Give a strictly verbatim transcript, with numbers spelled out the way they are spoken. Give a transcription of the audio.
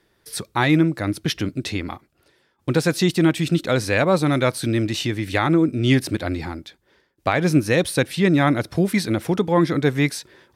zu einem ganz bestimmten Thema. Und das erzähle ich dir natürlich nicht alles selber, sondern dazu nehmen dich hier Viviane und Nils mit an die Hand. Beide sind selbst seit vielen Jahren als Profis in der Fotobranche unterwegs